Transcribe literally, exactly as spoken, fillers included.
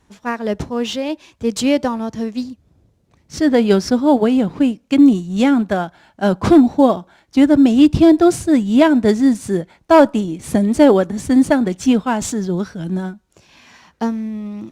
voir le projet de Dieu dans notre vie. 是的，有时候我也会跟你一样的呃困惑，觉得每一天都是一样的日子，到底神在我的身上的计划是如何呢？嗯，